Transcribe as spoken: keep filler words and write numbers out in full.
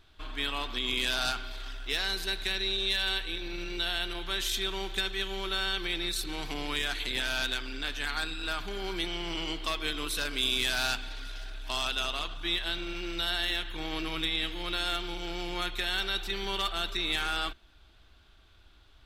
رضيا يا زكريا إنا نبشرك بغلام اسمه يحيى لم نجعل له من قبل سميا قال رب أنى يكون لي غلام وكانت امرأتي عاقرا